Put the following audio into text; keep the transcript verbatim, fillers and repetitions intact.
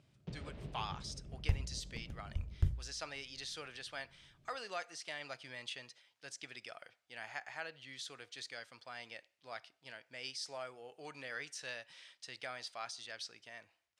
do it fast or get into speed running? Was it something that you just sort of just went, I really like this game, like you mentioned, let's give it a go? You know, how, how did you sort of just go from playing it like, you know, me, slow or ordinary, to, to going as fast as you absolutely can?